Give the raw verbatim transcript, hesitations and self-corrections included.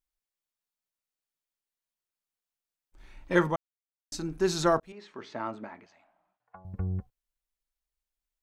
Hey everybody, this is our piece for Sounds Magazine.